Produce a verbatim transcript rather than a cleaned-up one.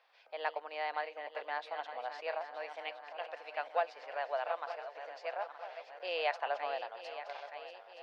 En la Comunidad de Madrid, en determinadas zonas como las sierras, no dicen, no especifican cuál, si Sierra de Guadarrama, si dicen sierra, eh, hasta las nueve de la noche.